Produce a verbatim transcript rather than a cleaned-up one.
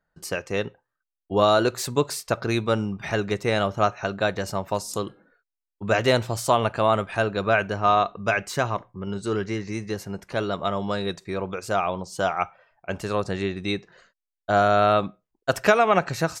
ساعتين، والاكس بوكس تقريبا بحلقتين او ثلاث حلقات جالس نفصل، وبعدين فصلنا كمان بحلقه بعدها بعد شهر من نزول الجيل الجديد جالس نتكلم انا وميد في ربع ساعه ونص ساعه عن تجربه الجيل الجديد. اتكلم انا كشخص